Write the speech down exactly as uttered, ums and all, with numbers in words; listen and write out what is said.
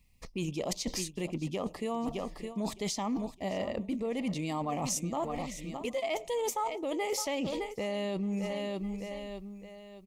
Bilgi açık, sürekli bilgi akıyor, bilgi akıyor. Muhteşem, muhteşem. Ee, bir böyle bir dünya var aslında. Bir de enteresan böyle şey, e, e, e,